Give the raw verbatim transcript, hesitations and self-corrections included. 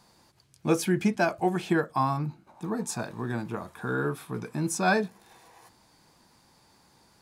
Let's repeat that over here on the right side. We're going to draw a curve for the inside.